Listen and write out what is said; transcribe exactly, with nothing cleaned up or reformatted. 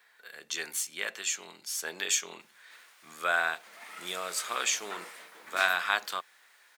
جنسیتشون، سنشون و نیازهاشون و حتی